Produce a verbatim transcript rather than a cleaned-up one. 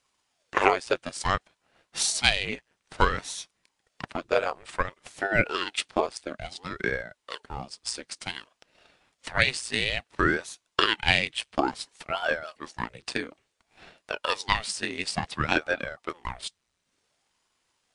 How I set this up, C first. Put that out in front. four H plus there is no air equals sixteen. three C plus eight H plus three equals ninety-two. There is no C since we have that air, but there's